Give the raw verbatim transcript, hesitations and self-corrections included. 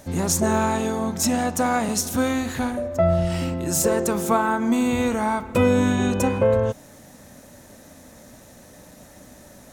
Я знаю, где-то есть выход из этого мира пыток.